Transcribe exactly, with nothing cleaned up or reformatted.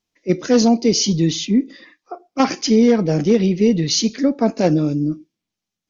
est présenté ci-dessus à partir d'un dérivé de cyclopentanone.